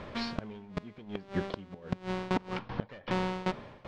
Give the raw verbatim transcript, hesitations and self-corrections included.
I mean, you can use your keyboard.